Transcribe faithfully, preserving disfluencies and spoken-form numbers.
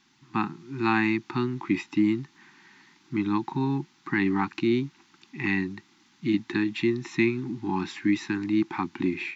Mak Lai Peng Christine, Milenko Prvacki and Inderjit Singh was recently published.